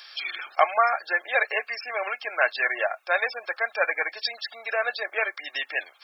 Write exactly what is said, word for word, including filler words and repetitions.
Amma jam'iyyar A P C mai mulkin Najeriya ta nesanta kanta daga rikicin cikin gida na jam'iyyar P D P